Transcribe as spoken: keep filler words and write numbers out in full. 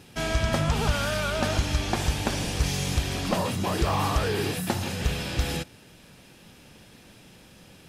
Close my eyes.